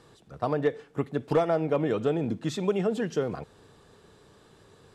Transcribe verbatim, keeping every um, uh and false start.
다만 이제 그렇게 이제 불안한 감을 여전히 느끼신 분이 현실적으로 많.